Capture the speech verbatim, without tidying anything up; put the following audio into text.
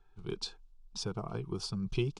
"It," said I, with some pique.